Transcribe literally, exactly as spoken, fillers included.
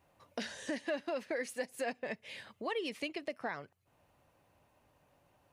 First, that's a, what do you think of The Crown?